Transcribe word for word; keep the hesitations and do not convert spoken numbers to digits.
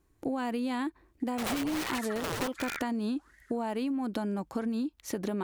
औवारीया दार्जिलिं आरो कलकातानि औवारी मदन नखरनि सोद्रोमा।